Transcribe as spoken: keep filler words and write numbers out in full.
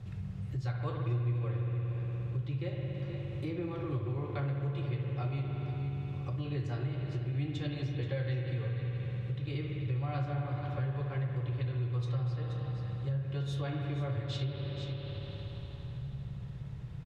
জাকত বিয়পি পৰে গতিকে এই বেমাৰটো নহ'বৰ কাৰণে প্ৰতিষেধ আমি আপোনালোকে জানে যে প্ৰিভেনশ্যন ইজ বেটাৰ দেন কিয়ৰ গতিকে এই বেমাৰ আজাৰ হাত সাৰিবৰ কাৰণে প্ৰতিষেধক ব্যৱস্থা আছে ইয়াৰ ভিতৰত সোয়াইন ফিভাৰ ভেকচিন